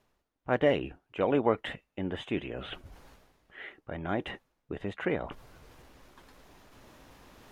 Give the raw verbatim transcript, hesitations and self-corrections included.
By day, Jolly worked in the studios; by night, with his trio.